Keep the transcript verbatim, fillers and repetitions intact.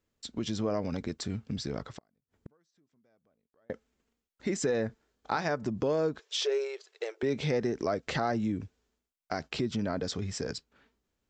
which is what I want to get to. Let me see if I can find it. Verse two from Bad Bunny, right? He said, I have the bug, shaved, and big-headed like Caillou. I kid you not, that's what he says.